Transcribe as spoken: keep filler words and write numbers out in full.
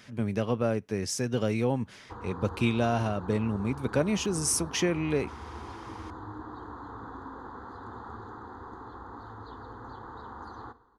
במידה רבה את סדר היום בקהילה הבינלאומית, וכאן יש איזה סוג של...